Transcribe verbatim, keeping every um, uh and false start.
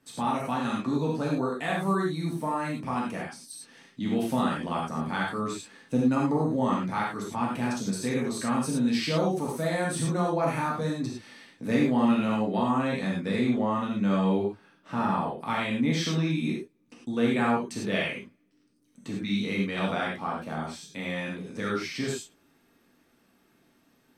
Spotify, on Google Play, wherever you find podcasts, you will find Locked On Packers, the number one Packers podcast in the state of Wisconsin, and the show for fans who know what happened, they want to know why, and they want to know how. I initially laid out today to be a mailbag podcast, and there's just